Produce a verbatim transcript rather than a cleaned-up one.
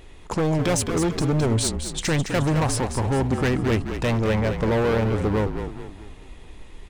Clinging desperately to the noose, strained every muscle to hold the great weight dangling at the lower end of the rope.